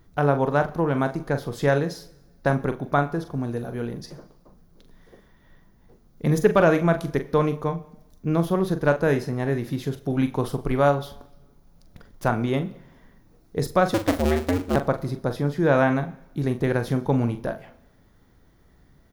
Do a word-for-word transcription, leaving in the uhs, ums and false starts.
al abordar problemáticas sociales tan preocupantes como el de la violencia. En este paradigma arquitectónico, no solo se trata de diseñar edificios públicos o privados, también espacios que fomenten la participación ciudadana y la integración comunitaria.